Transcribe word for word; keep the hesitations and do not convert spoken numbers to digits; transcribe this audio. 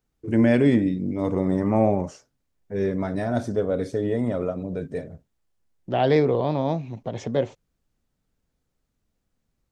primero y nos reunimos eh, mañana, si te parece bien, y hablamos del tema. Dale, bro, no, me parece perfecto.